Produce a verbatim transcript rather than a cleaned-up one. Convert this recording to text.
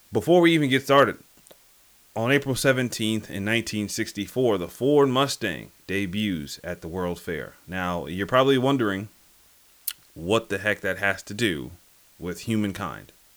Before we even get started, on April seventeenth in nineteen sixty-four, the Ford Mustang debuts at the World Fair. Now, you're probably wondering what the heck that has to do with humankind.